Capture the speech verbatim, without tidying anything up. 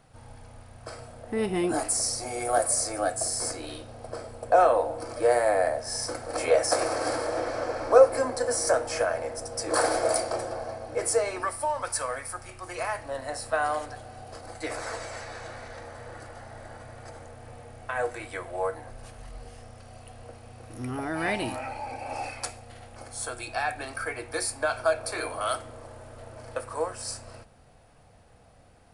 Hey, Hank. Let's see, let's see, let's see. Oh, yes, Jesse. Welcome to the Sunshine Institute. It's a reformatory for people the admin has found difficult. I'll be your warden. Alrighty. So the admin created this nut hut too, huh? Of course.